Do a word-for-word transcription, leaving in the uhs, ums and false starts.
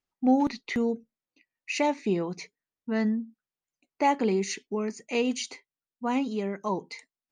moved to Sheffield when Dalglish was aged one year old.